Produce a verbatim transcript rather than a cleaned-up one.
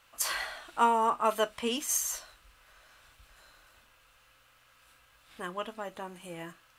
Our other piece. Now what have I done here?